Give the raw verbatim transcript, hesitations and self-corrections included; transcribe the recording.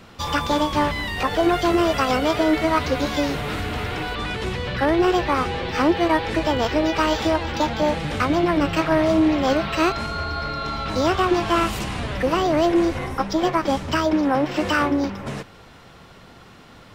したけれど、とてもじゃないが屋根全部は厳しい。こうなれば、半ブロックでネズミ返しをつけて、雨の中強引に寝るか？いやダメだ。暗い上に、落ちれば絶対にモンスターに。